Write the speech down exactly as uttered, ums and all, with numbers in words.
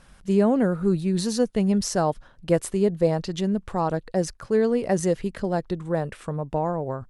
The owner who uses a thing himself gets the advantage in the product as clearly as if he collected rent from a borrower.